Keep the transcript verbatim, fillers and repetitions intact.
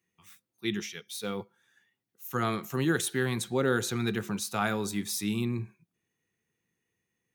leadership. So from, from your experience, what are some of the different styles you've seen?